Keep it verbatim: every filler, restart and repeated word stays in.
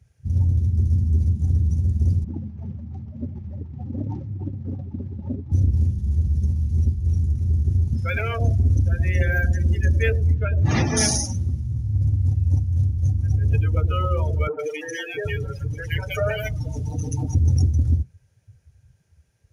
Voilà, t'as des, euh, des petites pistes qui collent. Les deux voitures, on va vérifier les pistes.